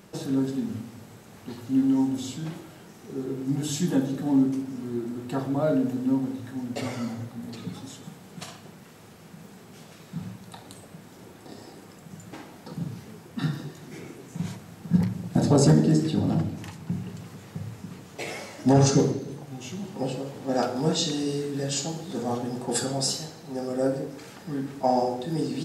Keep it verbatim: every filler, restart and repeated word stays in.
C'est l'âge des nues. Donc le nord, le sud, euh, le sud indiquant le, le, le karma et le nord indiquant le karma. La troisième question, là. Bonjour. Bonjour. Bonjour. Voilà, moi j'ai eu la chance de voir une conférencière, une homologue, oui. En deux mille huit.